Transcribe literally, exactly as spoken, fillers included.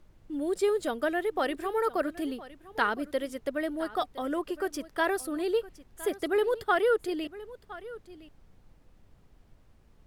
ମୁଁ ଯେଉଁ ଜଙ୍ଗଲରେ ପରିଭ୍ରମଣ କରୁଥିଲି, ତା ଭିତରେ ଯେତେବେଳେ ମୁଁ ଏକ ଅଲୌକିକ ଚିତ୍କାର ଶୁଣିଲି, ସେତେବେଳେ ମୁଁ ଥରିଉଠିଲି।